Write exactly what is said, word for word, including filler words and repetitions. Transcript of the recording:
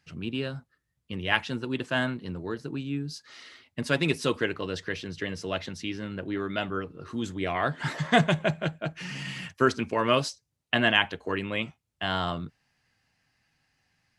social media, in the actions that we defend, in the words that we use. And so I think it's so critical as Christians during this election season that we remember whose we are, first and foremost, and then act accordingly. Um,